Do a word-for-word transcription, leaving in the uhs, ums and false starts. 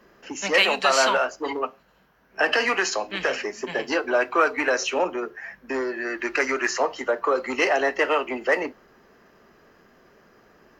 officielle. On parle à, à ce moment-là. Un caillot de sang, tout mmh. à fait. C'est-à-dire mmh. de la coagulation de, de, de, de caillots de sang qui va coaguler à l'intérieur d'une veine. Et